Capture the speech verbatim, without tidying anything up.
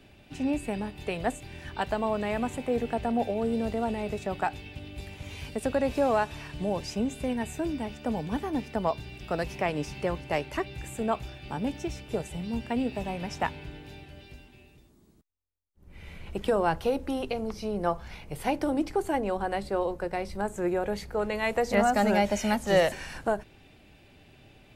に迫っています。頭を悩ませている方も多いのではないでしょうか。そこで今日はもう申請が済んだ人もまだの人もこの機会に知っておきたいタックスの豆知識を専門家に伺いました。今日は ケーピーエムジー の斉藤美智子さんにお話をお伺いします。よろしくお願いいたします。よろしくお願いいたします。